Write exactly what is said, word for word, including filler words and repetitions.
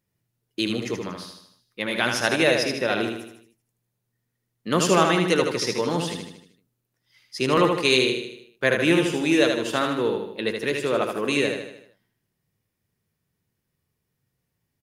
y muchos más, que me cansaría de decirte la lista. No solamente los que se conocen, sino los que perdieron su vida cruzando el estrecho de la Florida,